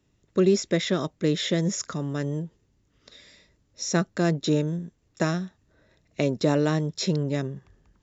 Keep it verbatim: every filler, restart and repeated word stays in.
Police Special Operations Command Sakra Jetty and Jalan Chengam